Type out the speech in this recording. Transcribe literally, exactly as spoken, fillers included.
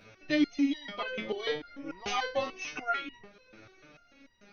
Day to you, buddy boy, live on screen.